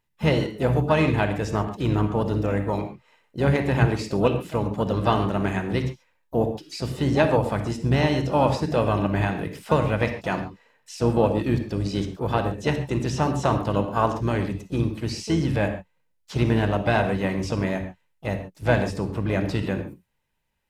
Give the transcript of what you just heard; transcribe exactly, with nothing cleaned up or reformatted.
Hej, jag hoppar in här lite snabbt innan podden drar igång. Jag heter Henrik Ståhl från podden Vandra med Henrik. Och Sofia var faktiskt med i ett avsnitt av Vandra med Henrik förra veckan. Så var vi ute och gick och hade ett jätteintressant samtal om allt möjligt, inklusive kriminella bävergäng som är ett väldigt stort problem tydligen.